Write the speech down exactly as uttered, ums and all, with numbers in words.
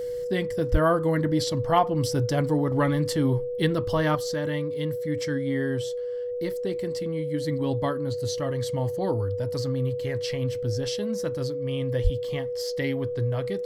think that there are going to be some problems that Denver would run into in the playoff setting in future years if they continue using Will Barton as the starting small forward. That doesn't mean he can't change positions. That doesn't mean that he can't stay with the Nuggets